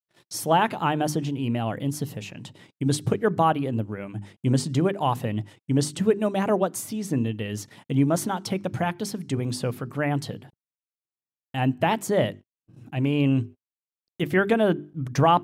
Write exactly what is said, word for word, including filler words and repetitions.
Slack, iMessage, and email are insufficient. You must put your body in the room. You must do it often. You must do it no matter what season it is, and you must not take the practice of doing so for granted. And that's it. I mean, if you're going to drop